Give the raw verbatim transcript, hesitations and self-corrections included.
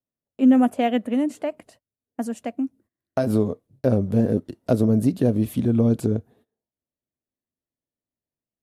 in der Materie drinnen steckt? Also stecken? Also, äh, also man sieht ja, wie viele Leute